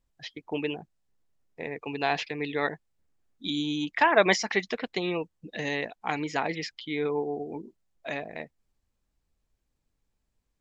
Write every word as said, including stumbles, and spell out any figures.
Acho que combinar, é, combinar acho que é melhor. E, cara, mas você acredita que eu tenho é, amizades que eu é,